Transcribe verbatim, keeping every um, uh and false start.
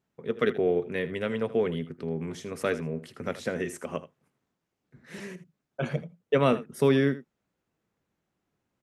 やっぱりこうね、南の方に行くと虫のサイズも大きくなるじゃないですか。いやまあ、そういう